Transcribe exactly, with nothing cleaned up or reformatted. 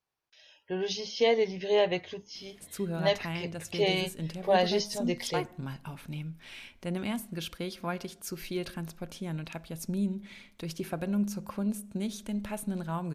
Le logiciel est livré avec l'outil Zuhörer teilen, dass wir dieses Interview zum zweiten Mal aufnehmen. Denn im ersten Gespräch wollte ich zu viel transportieren und habe Jasmin durch die Verbindung zur Kunst nicht den passenden Raum